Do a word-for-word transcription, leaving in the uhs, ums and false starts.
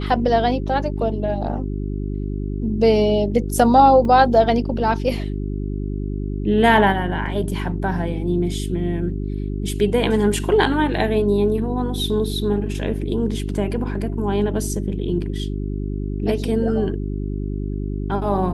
حب الأغاني بتاعتك ولا ب... بتسمعوا بعض أغانيكم بالعافية؟ لا لا لا لا، عادي حبها يعني، مش م- مش بيتضايق منها. مش كل انواع الاغاني يعني، هو نص نص، ملوش قوي في الانجليش، بتعجبه حاجات معينة بس في الانجليش. أكيد لكن اه. اه